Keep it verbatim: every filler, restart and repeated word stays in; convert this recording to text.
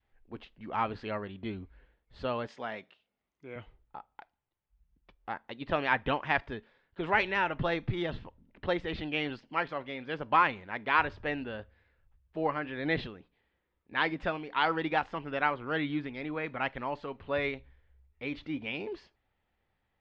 which you obviously already do. So it's like, yeah, I, I, you telling me I don't have to? Because right now to play P S PlayStation games, Microsoft games, there's a buy-in. I gotta spend the four hundred initially. Now you're telling me I already got something that I was already using anyway, but I can also play H D games?